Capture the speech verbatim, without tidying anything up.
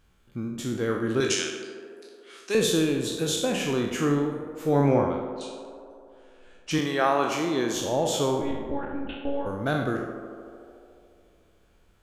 to their religion. This is especially true for Mormons. Genealogy is also important for members